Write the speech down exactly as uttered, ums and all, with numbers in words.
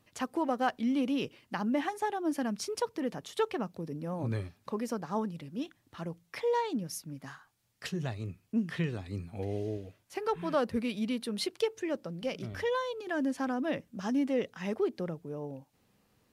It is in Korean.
자코바가 일일이 남매 한 사람 한 사람 친척들을 다 추적해봤거든요. 네. 거기서 나온 이름이 바로 클라인이었습니다. 클라인? 음. 클라인. 오. 생각보다 되게 일이 좀 쉽게 풀렸던 게 이 네. 클라인이라는 사람을 많이들 알고 있더라고요.